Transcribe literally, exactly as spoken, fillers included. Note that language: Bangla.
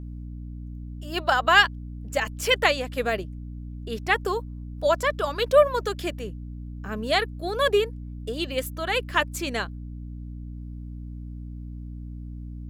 এ বাবা, যাচ্ছেতাই একেবারে! এটা তো পচা টমেটোর মতো খেতে। আমি আর কোনোদিন এই রেস্তোরাঁয় খাচ্ছি না।